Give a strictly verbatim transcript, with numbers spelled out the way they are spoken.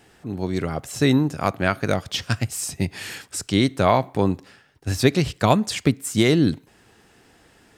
wo wir überhaupt sind, hat mir auch gedacht, Scheiße, was geht ab? Und das ist wirklich ganz speziell.